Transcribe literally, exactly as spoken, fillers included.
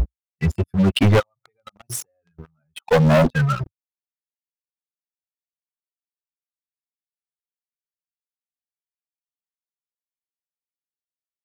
Esse filme aqui já é uma pegada mais séria, né? De comédia, né?